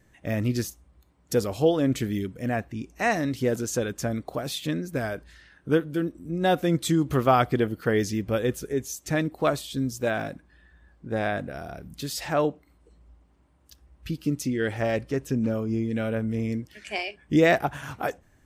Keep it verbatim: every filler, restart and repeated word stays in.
And he just does a whole interview. And at the end, he has a set of ten questions that they're, they're nothing too provocative or crazy, but it's it's ten questions that that uh, just help peek into your head, get to know you. You know what I mean? Okay. Yeah. I,